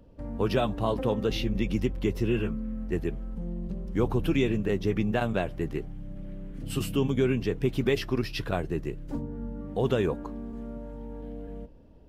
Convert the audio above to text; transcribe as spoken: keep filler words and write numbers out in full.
Hocam paltomda şimdi gidip getiririm dedim. Yok otur yerinde cebinden ver dedi. Sustuğumu görünce peki beş kuruş çıkar dedi. O da yok.